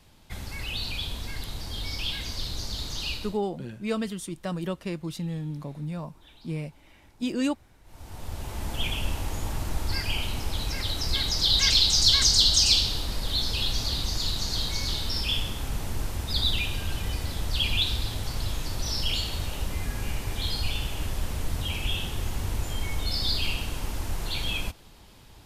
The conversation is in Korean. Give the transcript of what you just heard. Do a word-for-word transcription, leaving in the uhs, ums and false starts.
두고 네. 위험해질 수 있다 뭐 이렇게 보시는 거군요. 예, 이 의혹